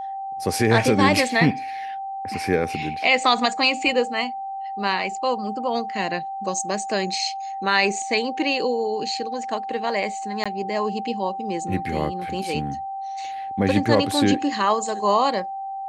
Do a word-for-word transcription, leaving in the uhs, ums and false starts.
Só sei Ah, essa tem dele. várias, né? Só sei essa deles. É, são as mais conhecidas, né? Mas, pô, muito bom, cara. Gosto bastante. Mas sempre o estilo musical que prevalece na minha vida é o hip hop mesmo, não Hip tem, hop, não tem jeito. sim. Mas Tô hip tentando hop, ir pra um você. deep house agora.